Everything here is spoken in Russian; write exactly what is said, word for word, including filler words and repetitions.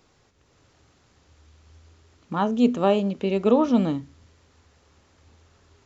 мозги твои не перегружены